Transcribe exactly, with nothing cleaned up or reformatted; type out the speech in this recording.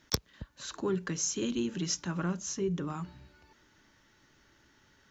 сколько серий в реставрации два